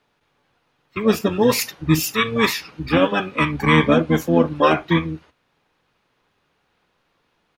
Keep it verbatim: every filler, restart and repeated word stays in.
He was the most distinguished German engraver before Martin.